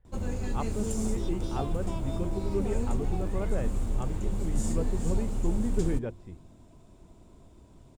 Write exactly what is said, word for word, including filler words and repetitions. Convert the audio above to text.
আপনার সঙ্গে এই আলমারির বিকল্পগুলো নিয়ে আলোচনা করাটায় আমি কিন্তু ইতিবাচকভাবেই স্তম্ভিত হয়ে যাচ্ছি।